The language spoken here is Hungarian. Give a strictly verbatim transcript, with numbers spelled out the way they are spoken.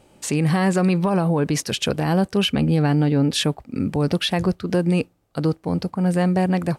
színház, ami valahol biztos csodálatos, meg nyilván nagyon sok boldogságot tud adni adott pontokon az embernek, de